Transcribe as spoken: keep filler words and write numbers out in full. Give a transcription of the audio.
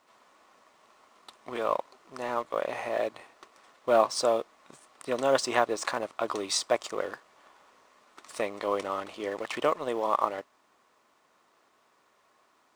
we'll now go ahead, well, so you'll notice you have this kind of ugly specular thing going on here, which we don't really want on our